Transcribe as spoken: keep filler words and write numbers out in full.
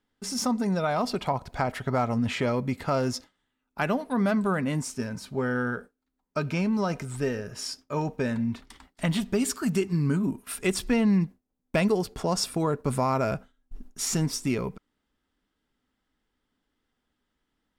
This is something that I also talked to Patrick about on the show, because I don't remember an instance where a game like this opened and just basically didn't move. It's been Bengals plus four at Bovada since the open.